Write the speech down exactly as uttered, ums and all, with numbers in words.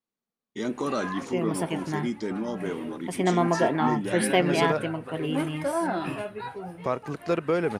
E ancora gli Kasi furono masakit na. conferite nuove Kasi namamaga onorificenze na ako, negli first anni time ni ate successivi. Maganda, magpalinis. sabi ko. Farklılıkları böyle